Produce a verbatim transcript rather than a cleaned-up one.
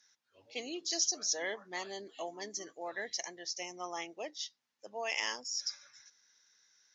"Can you just observe men and omens in order to understand the language?" the boy asked.